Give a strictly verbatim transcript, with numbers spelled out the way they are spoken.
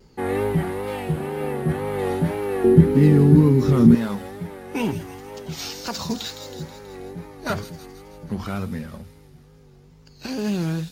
Nee, hoe, hoe gaat het met jou? Hmm. Gaat goed. Ja. Hoe gaat het met jou? Uh,